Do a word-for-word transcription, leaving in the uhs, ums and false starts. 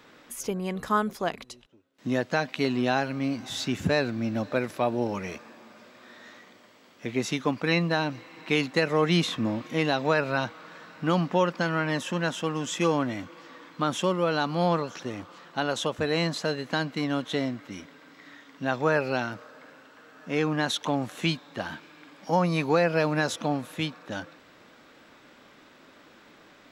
Palestinian conflict. Gli attacchi e le armi si fermino per favore e che si comprenda che il terrorismo e la guerra non portano a nessuna soluzione, ma solo alla morte, alla sofferenza di tanti innocenti. La guerra è una sconfitta, ogni guerra è una sconfitta.